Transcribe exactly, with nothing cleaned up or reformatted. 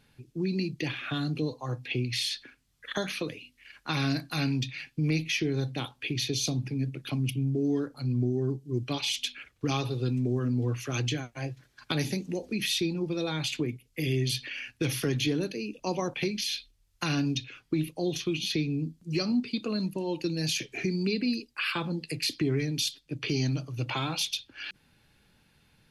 We need to handle our peace carefully uh, and make sure that that peace is something that becomes more and more robust rather than more and more fragile. And I think what we've seen over the last week is the fragility of our peace. And we've also seen young people involved in this who maybe haven't experienced the pain of the past.